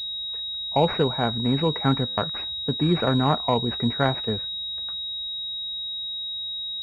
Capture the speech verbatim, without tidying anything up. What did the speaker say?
also have nasal counterparts, but these are not always contrastive.